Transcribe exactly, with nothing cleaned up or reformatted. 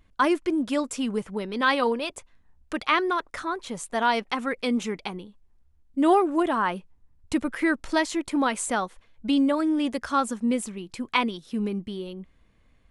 I have been guilty with women, I own it, but am not conscious that I have ever injured any. Nor would I, to procure pleasure to myself, be knowingly the cause of misery to any human being.